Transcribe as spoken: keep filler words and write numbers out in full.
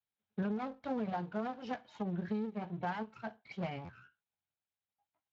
Le menton et la gorge sont gris verdâtre clair.